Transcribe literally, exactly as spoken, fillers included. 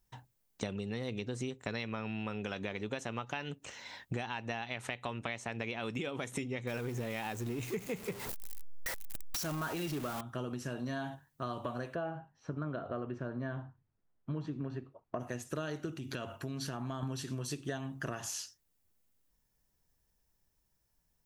jaminannya gitu sih, karena emang menggelegar juga, sama kan nggak ada efek kompresan dari audio pastinya kalau misalnya asli. Sama ini sih Bang, kalau misalnya uh, Bang Reka seneng nggak kalau misalnya musik-musik orkestra itu digabung sama musik-musik yang keras?